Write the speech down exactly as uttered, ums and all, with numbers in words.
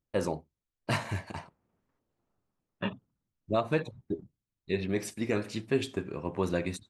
Raison. Mais en fait, et je m'explique un petit peu, je te repose la question.